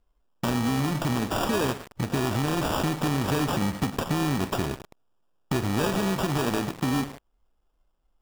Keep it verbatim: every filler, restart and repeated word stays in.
and we need to make sure that there is no synchronization between the two. With resonance averted, we